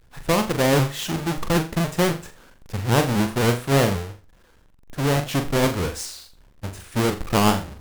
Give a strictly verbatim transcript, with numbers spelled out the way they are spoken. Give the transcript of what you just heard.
I thought that I should be quite content to have you for a friend, to watch your progress, and to feel pride